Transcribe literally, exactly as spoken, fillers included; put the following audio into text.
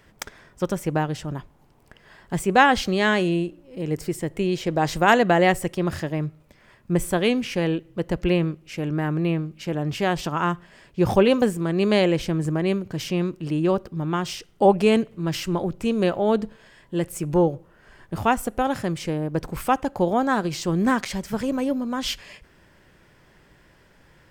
זאת הסיבה הראשונה. הסיבה השנייה היא, לתפיסתי, שבהשוואה לבעלי עסקים אחרים, מסרים של מטפלים, של מאמנים, של אנשי השראה, יכולים בזמנים האלה, שהם זמנים קשים, להיות ממש עוגן משמעותי מאוד לציבור. אני יכולה לספר לכם שבתקופת הקורונה הראשונה, כשהדברים היו ממש